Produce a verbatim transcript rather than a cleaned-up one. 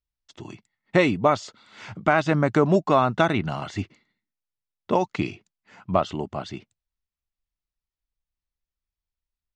Stui. Hei, Bas, pääsemmekö mukaan tarinaasi? Toki, Bas lupasi.